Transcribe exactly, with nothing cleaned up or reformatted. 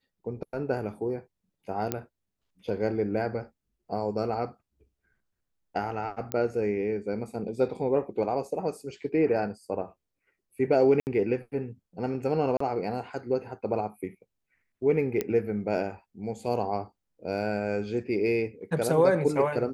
كنت انده لاخويا: تعالى شغل لي اللعبه، اقعد العب. العب بقى زي ايه، زي مثلا ازاي تخنق جارك، كنت بلعبها الصراحه بس مش كتير يعني الصراحه. في بقى ويننج احداشر، انا من زمان وانا بلعب يعني، انا لحد دلوقتي حتى بلعب فيفا. ويننج احداشر بقى، مصارعه، آه جي تي ايه، طب الكلام ده ثواني كل ثواني الكلام